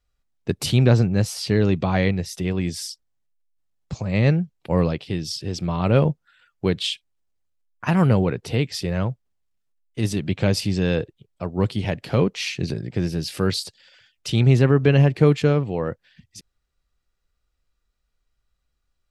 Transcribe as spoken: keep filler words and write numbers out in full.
the team doesn't necessarily buy into Staley's plan or like his his motto, which I don't know what it takes, you know. Is it because he's a, a rookie head coach? Is it because it's his first team he's ever been a head coach of? Or